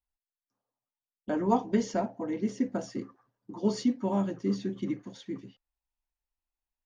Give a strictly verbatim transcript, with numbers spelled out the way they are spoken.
La Loire baissa pour les laisser passer, grossit pour arrêter ceux qui les poursuivaient.